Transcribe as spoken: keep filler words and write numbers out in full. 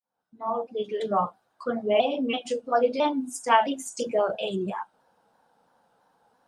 North Little Rock, Conway Metropolitan Statistical Area.